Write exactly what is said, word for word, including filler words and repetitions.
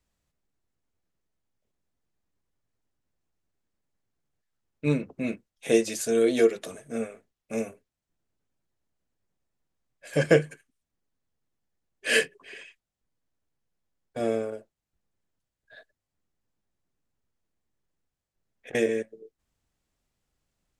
うん、うん。平日の夜とね。うん、うん。うん。へえ。